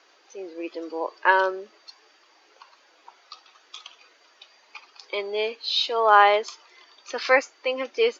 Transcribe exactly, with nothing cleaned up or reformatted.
Seems reasonable. Um, initialize. So first thing I have to do is